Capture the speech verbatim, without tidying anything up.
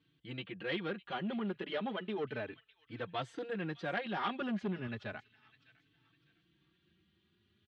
இன்னைக்கு டிரைவர் கண்ணு மண்ணு தெரியாம வண்டி ஓட்டுறாரு. இத பஸ்ன்னு நினைச்சாரா இல்ல ஆம்புலன்ஸ்னு நினைச்சாரா?